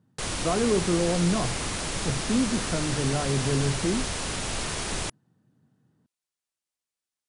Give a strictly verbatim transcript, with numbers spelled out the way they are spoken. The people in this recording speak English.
valuable or not, if B becomes a liability,